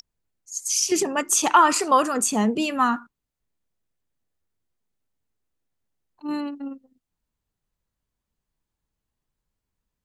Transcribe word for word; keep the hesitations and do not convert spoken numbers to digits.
是什么钱？哦，是某种钱币吗？嗯，